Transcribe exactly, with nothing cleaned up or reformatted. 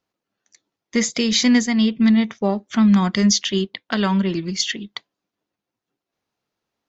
The station is an eight-minute walk from Norton Street, along Railway Street.